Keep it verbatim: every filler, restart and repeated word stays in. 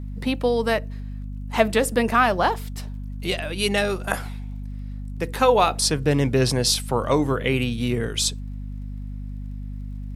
people that have just been kind of left. Yeah, you know, the co-ops have been in business for over eighty years.